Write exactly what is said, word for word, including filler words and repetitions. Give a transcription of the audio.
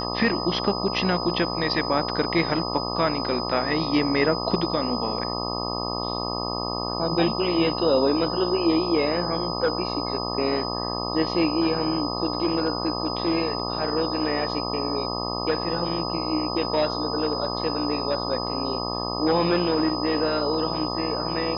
फिर उसका कुछ ना कुछ अपने से बात करके हल पक्का निकलता है। ये मेरा खुद का अनुभव है। हाँ बिल्कुल, ये तो है वही, मतलब यही है, हम तभी सीख सकते हैं जैसे कि हम खुद की मदद से कुछ हर रोज नया सीखेंगे, या फिर हम किसी के पास मतलब अच्छे बंदे के पास बैठेंगे, वो हमें नॉलेज देगा और हमसे हमें